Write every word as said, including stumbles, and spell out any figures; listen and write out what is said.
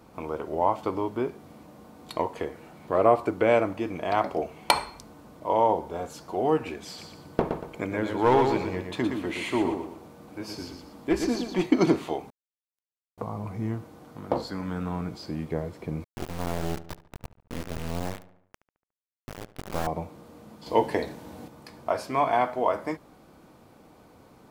I'll let it waft a little bit. Okay, right off the bat I'm getting apple. Oh, that's gorgeous. And there's, and there's rose, rose in here, here too, too, for sure. This is this is beautiful. Bottle here. I'm gonna zoom in on it so you guys can. Bottle. Okay. I smell apple. I think.